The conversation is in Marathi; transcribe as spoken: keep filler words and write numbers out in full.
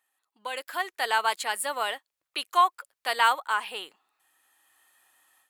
बडखल तलावाच्या जवळ पीकॉक तलाव आहे.